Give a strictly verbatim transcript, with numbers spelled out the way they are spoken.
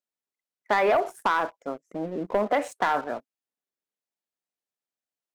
Isso aí é um fato, assim, incontestável.